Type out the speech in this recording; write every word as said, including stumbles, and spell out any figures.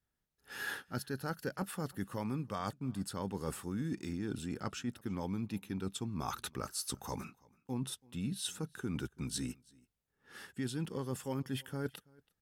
Als der Tag der Abfahrt gekommen, baten die Zauberer früh, ehe sie Abschied genommen, die Kinder zum Marktplatz zu kommen. Und dies verkündeten sie: »Wir sind eurer Freundlichkeit